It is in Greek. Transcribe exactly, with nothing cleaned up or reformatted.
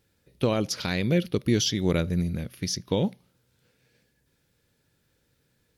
το Alzheimer, το οποίο σίγουρα δεν είναι φυσικό.